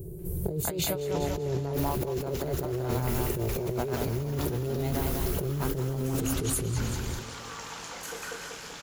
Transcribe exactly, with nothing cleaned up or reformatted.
Això fou una moto del dret a la primera primera